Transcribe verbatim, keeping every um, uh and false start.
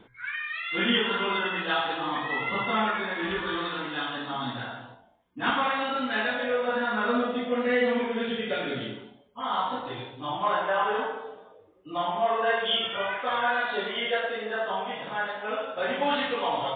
വലിയ പ്രയോജനമില്ലാത്ത എന്നാണോ പ്രസ്ഥാനത്തിന് വലിയ പ്രയോജനമില്ലാത്ത എന്നാണ് ഞാൻ പറയുന്നത്. നിലവിലുള്ളതിനെ നിലനിർത്തിക്കൊണ്ടേ നമുക്ക് വികസിപ്പിക്കാൻ കഴിയും. ആ അർത്ഥത്തിൽ നമ്മളെല്ലാവരും നമ്മളുടെ ഈ പ്രസ്ഥാന ശരീരത്തിന്റെ സംവിധാനങ്ങൾ പരിപോഷിക്കുന്നതാണ്.